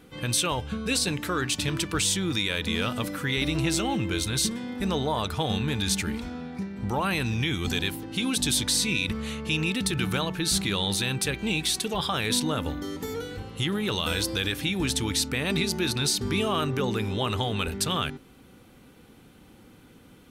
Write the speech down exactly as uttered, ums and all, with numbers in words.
And so, this encouraged him to pursue the idea of creating his own business in the log home industry. Brian knew that if he was to succeed, he needed to develop his skills and techniques to the highest level. He realized that if he was to expand his business beyond building one home at a time,